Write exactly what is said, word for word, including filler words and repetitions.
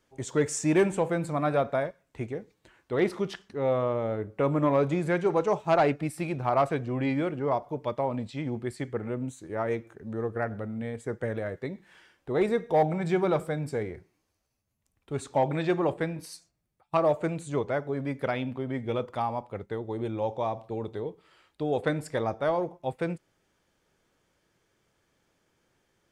इसको एक serious offence माना जाता है, ठीक है। तो गाइस कुछ टर्मिनोलॉजीज है जो बच्चों हर आईपीसी की धारा से जुड़ी हुई और जो आपको पता होनी चाहिए यूपीएससी प्रीलिम्स या एक ब्यूरोक्रेट बनने से पहले आई थिंक। तो गाइस एक कॉग्निजेबल ऑफेंस है ये। तो इस कॉग्निजेबल ऑफेंस, हर ऑफेंस जो होता है, कोई भी क्राइम, कोई भी गलत काम आप करते हो, कोई भी लॉ को आप तोड़ते हो, तो ऑफेंस कहलाता है। और ऑफेंस